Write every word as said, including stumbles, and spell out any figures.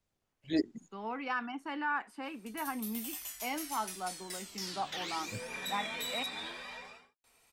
Doğru, yani mesela şey, bir de hani müzik en fazla dolaşımda olan, yani